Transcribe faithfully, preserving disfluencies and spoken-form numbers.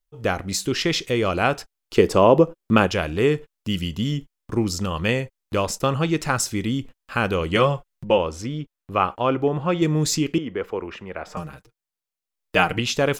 در بیست و شش ایالت کتاب، مجله، دیویدی، روزنامه، داستان‌های تصویری، هدایا، بازی و آلبوم‌های موسیقی به فروش می‌رساند. در بیشتر